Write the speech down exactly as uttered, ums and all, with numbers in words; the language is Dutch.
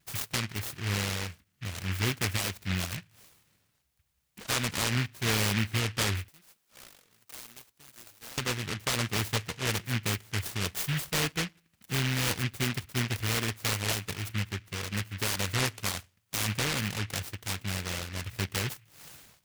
gestemd is uh, ja, zeker vijftien jaar. Al met al niet, uh, niet heel positief. Dat het opvallend is dat de order intake is toeschoten in, uh, in twintig twintig, waar dit vergelijken is met het, uh, met het jaar daarvoor qua aantal. En ook als je kijkt naar de, naar de G T's.